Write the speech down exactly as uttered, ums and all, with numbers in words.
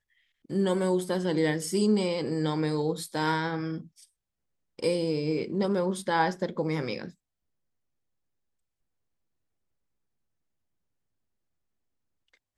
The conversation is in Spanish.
No me gusta salir al cine, no me gusta, mm, eh, no me gusta estar con mis amigas.